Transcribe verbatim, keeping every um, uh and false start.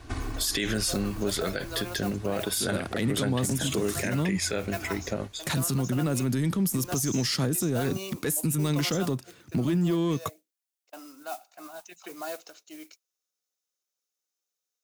Stevenson was elected to Nevada Senate ja, einigermaßen Story County seven three Cubs. Kannst du nur gewinnen, also wenn du hinkommst und das passiert nur Scheiße, ja, die Besten sind dann gescheitert. Mourinho...